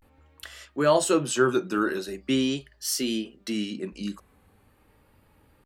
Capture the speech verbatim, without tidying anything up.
We also observe that there is a B, C, D, and E